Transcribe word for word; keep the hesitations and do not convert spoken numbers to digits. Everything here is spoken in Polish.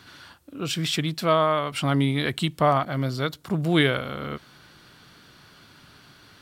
Rzeczywiście Litwa, przynajmniej ekipa M S Z próbuje